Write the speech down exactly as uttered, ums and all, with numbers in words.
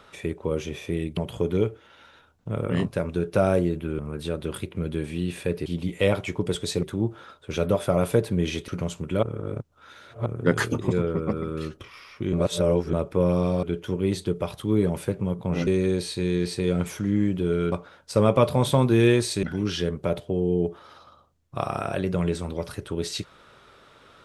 J'ai fait quoi? J'ai fait entre deux. Euh, en Oui. termes de taille et de, on va dire, de rythme de vie, fête et Lily Air, du coup, parce que c'est le tout. Parce que j'adore faire la fête, mais j'ai tout dans ce mood-là. Euh, euh, et, D'accord. euh, pff, et bah, ça on n'a pas de touristes de partout. Et en fait, moi, quand Ouais. j'ai, c'est, c'est un flux de, ça m'a pas transcendé. C'est bouge, j'aime pas trop ah, aller dans les endroits très touristiques.